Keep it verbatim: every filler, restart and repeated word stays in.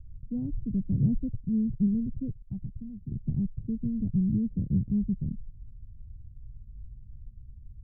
Work to the thoracic means unlimited opportunity for achieving the unusual in everything.